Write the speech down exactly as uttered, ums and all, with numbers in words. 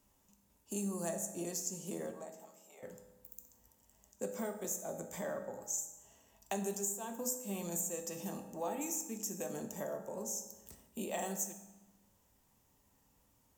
He who has ears to hear, let him hear. The purpose of the parables. And the disciples came and said to him, "Why do you speak to them in parables?" He answered,